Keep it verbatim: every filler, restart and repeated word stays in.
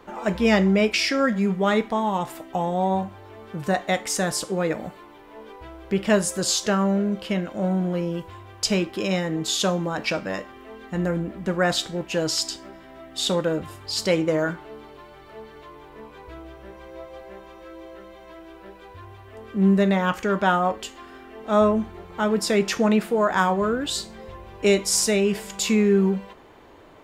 Again, make sure you wipe off all the excess oil, because the stone can only take in so much of it, and then the rest will just sort of stay there. And then after about, oh, I would say twenty-four hours, it's safe to